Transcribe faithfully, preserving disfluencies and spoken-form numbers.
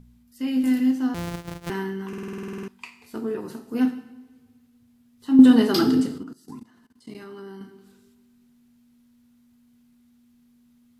세일을 해서 써보려고 샀고요. 참전해서 만든 제품 같습니다. 제형은